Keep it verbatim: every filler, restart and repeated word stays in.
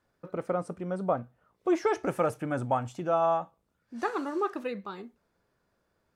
preferam să primesc bani. Păi și eu aș prefera să primesc bani, știi, dar... Da, normal că vrei bani.